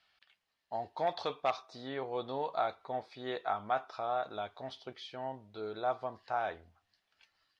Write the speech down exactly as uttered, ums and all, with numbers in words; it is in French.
En contrepartie, Renault a confié à Matra la construction de l'Avantime.